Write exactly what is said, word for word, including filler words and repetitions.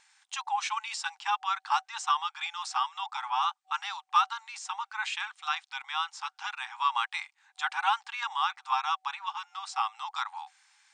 ઉચ્ચ કોષોની સંખ્યા પર ખાદ્ય સામગ્રીનો સામનો કરવા અને ઉત્પાદનની સમગ્ર શેલ્ફ લાઇફ દરમિયાન સદ્ધર રહેવા માટે જઠરાંત્રિય માર્ગ દ્વારા પરિવહનનો સામનો કરવો.